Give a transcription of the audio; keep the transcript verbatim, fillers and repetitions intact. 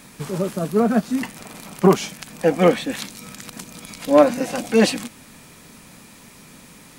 Proszę. Proszę. Ładnie, zapiszę.